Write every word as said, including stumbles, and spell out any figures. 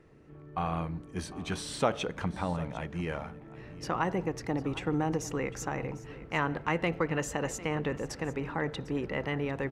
um, is just such a compelling idea. So I think it's going to be tremendously exciting, and I think we're going to set a standard that's going to be hard to beat at any other